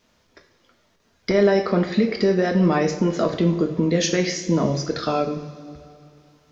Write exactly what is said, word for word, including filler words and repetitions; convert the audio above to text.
Derlei Konflikte werden meistens auf dem Rücken der Schwächsten ausgetragen.